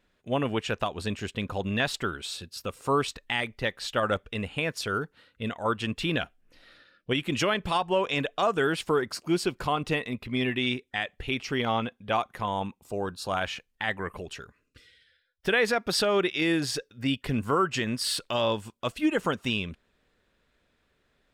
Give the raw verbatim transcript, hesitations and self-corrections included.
one of which I thought was interesting, called Nesters. It's the first ag tech startup enhancer in Argentina. Well, you can join Pablo and others for exclusive content and community at patreon.com forward slash agriculture. Today's episode is the convergence of a few different themes.